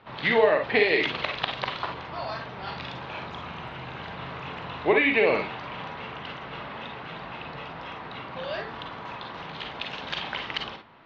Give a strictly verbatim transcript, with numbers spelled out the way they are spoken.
You are a pig. Oh, I'm not. What are you doing?